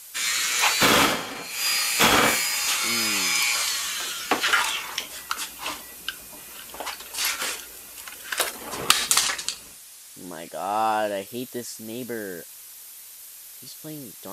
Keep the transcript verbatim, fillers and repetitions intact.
Oh my god, I hate this neighbor. He's playing dark.